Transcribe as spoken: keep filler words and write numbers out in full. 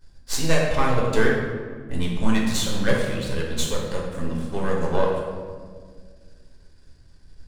See that pile of dirt? And he pointed to some refuse that had been swept up from the floor of the loft.